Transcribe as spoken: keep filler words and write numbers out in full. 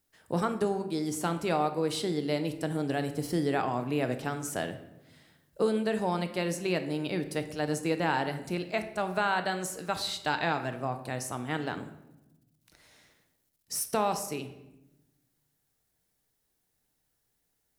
Och han dog i Santiago i Chile nittonhundranittiofyra av levercancer. Under Honeckers ledning utvecklades D D R till ett av världens värsta övervakarsamhällen. Stasi.